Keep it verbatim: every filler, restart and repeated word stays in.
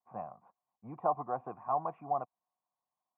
have. You tell Progressive how much you want to